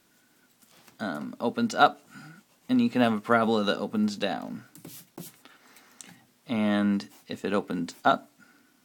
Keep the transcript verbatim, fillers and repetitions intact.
um, opens up, and you can have a parabola that opens down. And if it opens up,